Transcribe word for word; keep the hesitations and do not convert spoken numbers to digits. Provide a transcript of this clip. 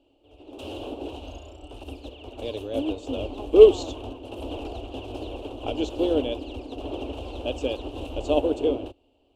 I gotta grab this though. Boost! I'm just clearing it. That's it. That's all we're doing.